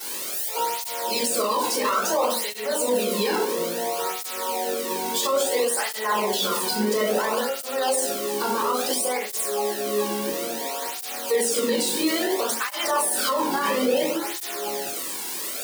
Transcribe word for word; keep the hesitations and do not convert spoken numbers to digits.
Liebst du auch Theater und Filme, so wie wir? Schauspiel ist eine Leidenschaft, mit der du andere berührst, aber auch dich selbst. Willst du mitspielen und all das hautnah erleben?